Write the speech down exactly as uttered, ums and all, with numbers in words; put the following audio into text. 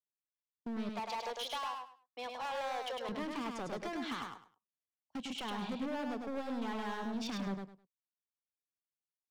因为大家都知道，没有快乐就没办法走得更好。快去找 Happy World 的顾问聊聊你想的